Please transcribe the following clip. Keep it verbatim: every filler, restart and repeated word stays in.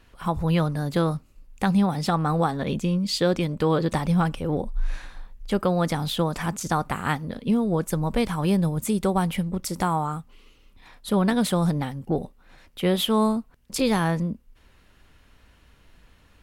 好朋友呢就当天晚上蛮晚了，已经十二点多了，就打电话给我，就跟我讲说他知道答案了，因为我怎么被讨厌的我自己都完全不知道啊。所以我那个时候很难过，觉得说既然